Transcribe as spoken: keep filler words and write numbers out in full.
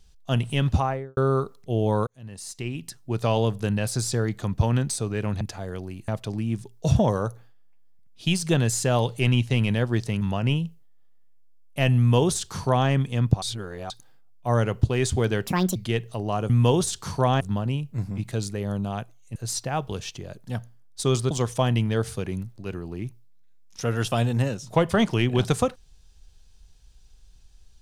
an empire or an estate with all of the necessary components so they don't entirely have to leave, or he's going to sell anything and everything, money. And most crime empires are at a place where they're trying to get a lot of most crime money mm-hmm. because they are not established yet. Yeah. So as those are finding their footing, literally, Shredder's finding his. Quite frankly, yeah. with the foot.